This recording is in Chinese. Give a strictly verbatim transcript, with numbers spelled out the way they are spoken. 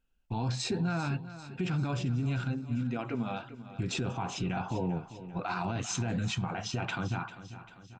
哦，是，那非常高兴今天和您聊这么有趣的话题，然后我啊，我也期待能去马来西亚尝一下